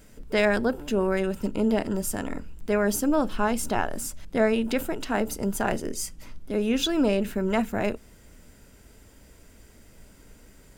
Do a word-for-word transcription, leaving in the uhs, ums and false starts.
They are lip jewelry with an indent in the center. They were a symbol of high status. There are different types and sizes. They are usually made from nephrite.